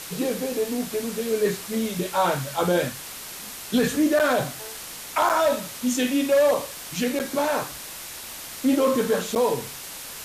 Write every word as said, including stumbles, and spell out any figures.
Dieu veut de nous que nous ayons l'esprit d'Anne. Amen. L'esprit d'Anne. Anne qui se dit non, je n'ai pas une autre personne.